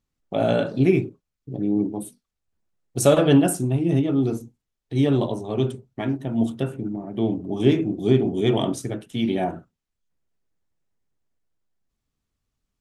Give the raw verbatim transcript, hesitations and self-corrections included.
فليه؟ يعني المف- بسبب الناس ان هي هي اللي هي اللي اظهرته، مع انه كان مختفي ومعدوم، وغيره وغيره وغيره امثله كتير يعني.